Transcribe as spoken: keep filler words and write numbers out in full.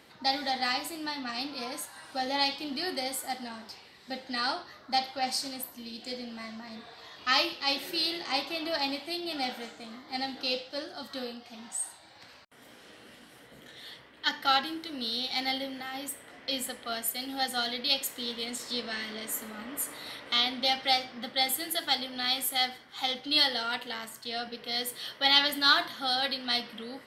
that would arise in my mind is whether I can do this or not. But now that question is deleted in my mind. I, I feel I can do anything and everything, and I'm capable of doing things. According to me, an alumni is a person who has already experienced G Y L S once, and their pre the presence of alumni have helped me a lot last year, because when I was not heard in my group,